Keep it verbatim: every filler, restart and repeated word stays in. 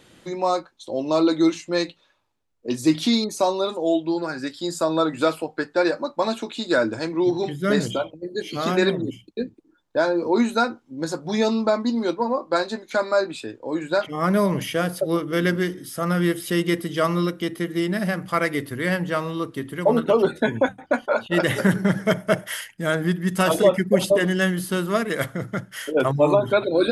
duymak, işte onlarla görüşmek, e, zeki insanların olduğunu, hani zeki insanlarla güzel sohbetler yapmak bana çok iyi geldi. Hem ruhum beslendi hem de fikirlerim gelişti. Yani o yüzden mesela bu yanını ben bilmiyordum ama bence mükemmel bir şey. O yüzden şahane olmuş ya. Bu böyle bir sana bir şey getir, canlılık getirdiğine hem para getiriyor hem canlılık getiriyor. Buna da çok sevindim. Şeyde yani bir, bir taşla iki kuş denilen bir söz var ya. Evet, Kazan kadın hocam